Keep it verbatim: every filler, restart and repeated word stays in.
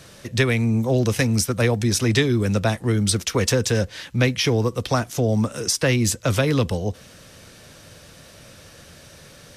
doing all the things that they obviously do in the back rooms of Twitter to make sure that the platform stays available.